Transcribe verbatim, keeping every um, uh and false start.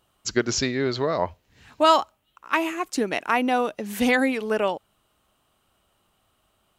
It's good to see you as well. Well, I have to admit, I know very little